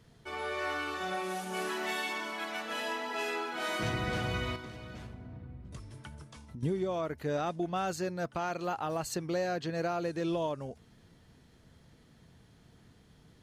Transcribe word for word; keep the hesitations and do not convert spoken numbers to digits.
New York, Abu Mazen parla all'Assemblea Generale dell'ONU.